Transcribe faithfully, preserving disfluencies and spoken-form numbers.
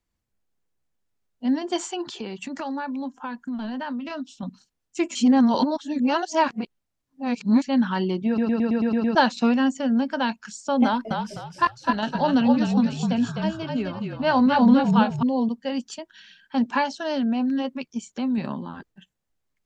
E ne desin ki? Çünkü onlar bunun farkında. Neden biliyor musun? Çünkü Sinan onu yalnız işlerini hallediyor. Ne kadar söylense de ne kadar kızsa da personel onların gün sonu işlerini hallediyor. Ve onlar bunun farkında oldukları için hani personeli memnun etmek istemiyorlar.